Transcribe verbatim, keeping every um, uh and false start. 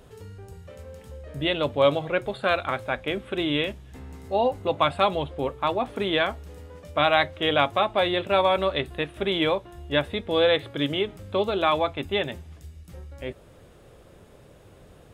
Bien, lo podemos reposar hasta que enfríe o lo pasamos por agua fría para que la papa y el rábano esté frío y así poder exprimir todo el agua que tiene.